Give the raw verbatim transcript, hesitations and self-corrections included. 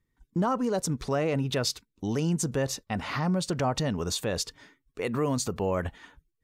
Nobby lets him play and he just leans a bit and hammers the dart in with his fist. It ruins the board.